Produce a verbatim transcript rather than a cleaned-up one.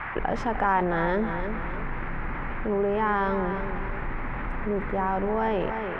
ราชการนะรู้หรือยังหยุดยาวด้วย